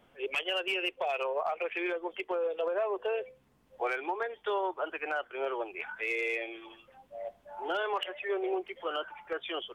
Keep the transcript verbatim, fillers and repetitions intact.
Eh, mañana día de paro, ¿han recibido algún tipo de novedad ustedes? Por el momento, antes que nada, primero buen día. Eh, no hemos recibido ningún tipo de notificación sobre